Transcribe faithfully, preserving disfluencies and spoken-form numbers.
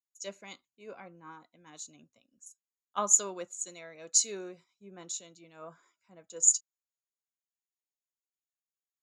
different. You are not imagining things. Also, with scenario two, you mentioned, you know, kind of just